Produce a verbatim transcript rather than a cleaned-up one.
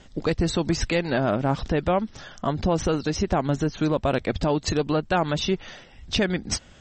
უკეთესობისკენ რა ხდება ამ თვალსაზრისით ამაზეც ვილაპარაკებთ აუცილებლად და ამაში ჩემი